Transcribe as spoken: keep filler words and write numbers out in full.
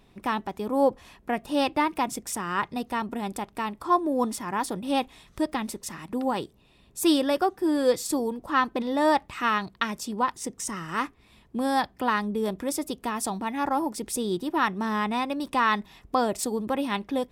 การปฏิรูปประเทศด้านการศึกษาในการบริหารจัดการข้อมูลสารสนเทศเพื่อการศึกษาด้วยสี่เลยก็คือศูนย์ความเป็นเลิศทางอาชีวศึกษาเมื่อกลางเดือนพฤศจิกายนสองพันห้าร้อยหกสิบสี่ที่ผ่านมานะได้มีการเปิดศูนย์บริหารเครือ